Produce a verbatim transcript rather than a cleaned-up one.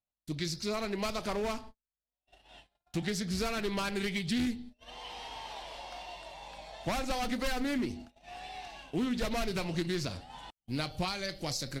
Tukisikizana ni Martha Karua? Tukisikizana ni Manirigiji? Kwanza wakipea mimi, huyu jamaa nitamkimbiza. Na pale kwa sekretari